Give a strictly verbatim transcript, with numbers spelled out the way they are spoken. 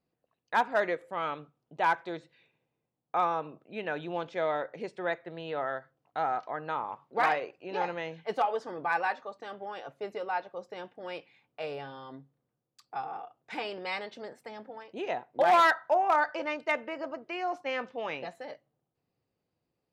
I've heard it from doctors, um, you know, you want your hysterectomy or uh, or nah, right? Like, you know yeah. what I mean? It's always from a biological standpoint, a physiological standpoint, a um, uh, pain management standpoint. Yeah, right? or or it ain't that big of a deal standpoint. That's it.